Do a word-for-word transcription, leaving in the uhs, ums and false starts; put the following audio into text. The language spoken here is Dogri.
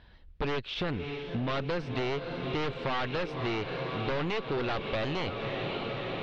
प्रेक्षण मदर्स डे ते फादर्स डे दौनें कोला पैह्लें